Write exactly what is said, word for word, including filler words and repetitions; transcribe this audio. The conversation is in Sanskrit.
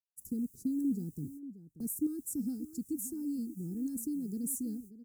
स्वास्थ्यं क्षीणं जातम्। तस्मात् सः चिकित्सायै वाराणसीनगरस्य